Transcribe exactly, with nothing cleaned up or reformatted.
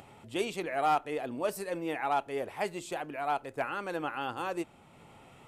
الجيش العراقي، المؤسسة الأمنية العراقية، الحشد الشعبي العراقي تعامل مع هذه